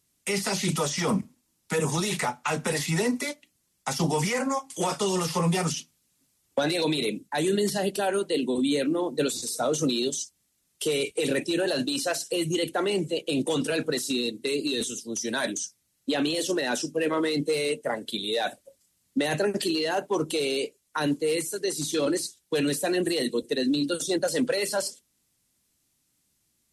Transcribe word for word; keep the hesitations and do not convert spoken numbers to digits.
esta situación perjudica al presidente, a su gobierno o a todos los colombianos? Juan Diego, mire, hay un mensaje claro del gobierno de los Estados Unidos que el retiro de las visas es directamente en contra del presidente y de sus funcionarios. Y a mí eso me da supremamente tranquilidad. Me da tranquilidad porque ante estas decisiones, pues no están en riesgo tres mil doscientas empresas